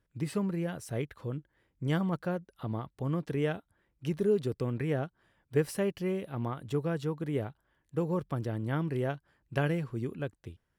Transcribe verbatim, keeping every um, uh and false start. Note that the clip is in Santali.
ᱫᱤᱥᱚᱢ ᱨᱮᱭᱟᱜ ᱥᱟᱭᱤᱴ ᱠᱷᱚᱱ ᱧᱟᱢ ᱟᱠᱟᱫ ᱟᱢᱟᱜ ᱯᱚᱱᱚᱛ ᱨᱮᱭᱟᱜ ᱜᱤᱫᱽᱨᱟᱹ ᱡᱚᱛᱚᱱ ᱨᱮᱭᱟᱜ ᱳᱭᱮᱵᱽᱥᱟᱭᱤᱴ ᱨᱮ ᱟᱢᱟᱜ ᱡᱳᱜᱟᱡᱳᱜᱽ ᱨᱮᱭᱟᱜ ᱰᱚᱜᱚᱨ ᱯᱟᱸᱡᱟ ᱧᱟᱢ ᱨᱮᱭᱟᱜ ᱫᱟᱲᱮ ᱦᱩᱭᱩᱜ ᱞᱟᱹᱠᱛᱤ ᱾